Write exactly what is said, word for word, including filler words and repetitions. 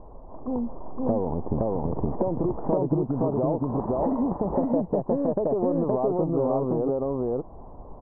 Tá bom, assim. Tá bom, assim. Então, truque, faz aqui muito em Portugal. Acabou de nevar, como puderam ver.